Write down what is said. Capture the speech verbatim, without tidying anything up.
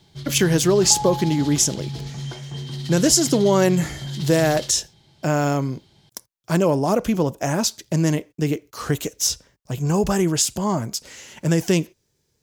Scripture has really spoken to you recently. Now, this is the one that um, I know a lot of people have asked, and then it, they get crickets. Like nobody responds. And they think,